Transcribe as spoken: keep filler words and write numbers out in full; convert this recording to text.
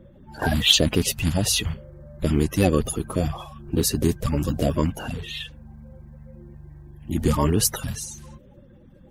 À chaque expiration, permettez à votre corps de se détendre davantage, libérant le stress